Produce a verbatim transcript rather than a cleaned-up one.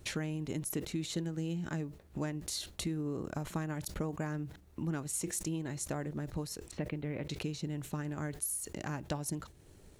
trained institutionally. I went to a fine arts program. When I was sixteen, I started my post-secondary education in fine arts at Dawson